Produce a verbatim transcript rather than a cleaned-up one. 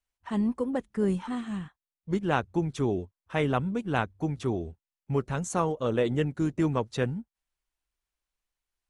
Hắn cũng bật cười ha hả. Bích Lạc cung chủ, hay lắm Bích Lạc cung chủ. Một tháng sau ở Lệ Nhân Cư Tiêu Ngọc Trấn.